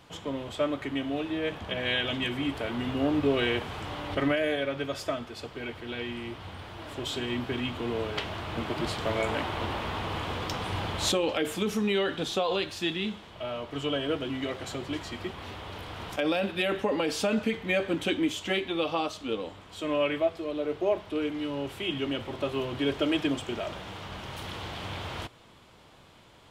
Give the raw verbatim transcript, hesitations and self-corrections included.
Sanno che mia moglie è la mia vita, il mio mondo, e per me era devastante sapere che lei fosse in pericolo e non potessi parlare a lei. So I flew from New York to Salt Lake City. Uh, ho preso l'aereo da New York a Salt Lake City. I landed at the airport, my son picked me up and took me straight to the hospital. Sono arrivato all'aeroporto e mio figlio mi ha portato direttamente in ospedale.